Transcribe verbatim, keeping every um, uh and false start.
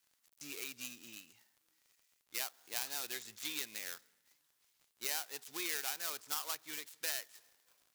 D A D E. Yep, yeah, I know. There's a G in there. Yeah, it's weird. I know. It's not like you'd expect.